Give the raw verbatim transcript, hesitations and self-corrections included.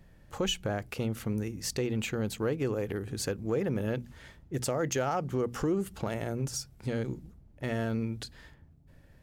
pushback came from the state insurance regulator who said, wait a minute, it's our job to approve plans, you know, and